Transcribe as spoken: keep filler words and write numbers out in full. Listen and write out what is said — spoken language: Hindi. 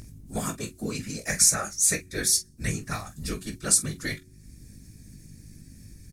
वहां पे कोई भी ऐसा सेक्टर्स नहीं था जो कि प्लस में ट्रेड